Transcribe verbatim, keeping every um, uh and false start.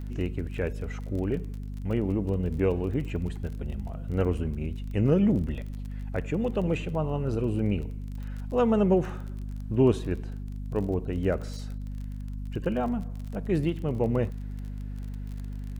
Діти, які вчаться в школі, мої улюблені біологи чомусь не розуміють, не розуміють і не люблять. А чому? Тому що вона не зрозуміла. Але в мене був досвід роботи як з вчителями, так і з дітьми, бо ми